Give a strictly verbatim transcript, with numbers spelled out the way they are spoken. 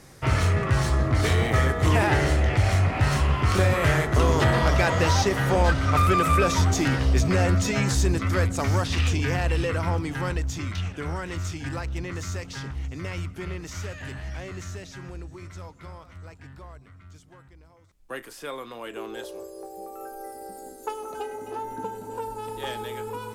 I got that shit for him, I'm finna flush it to you. There's nothing to you, send the threats, I rush it to you. Had to let a homie run it to you, then run into you like an intersection. And now you've been intercepted. I in the session when the weeds all gone, like a gardener, just working the hose. Break a solenoid on this one. Yeah, nigga.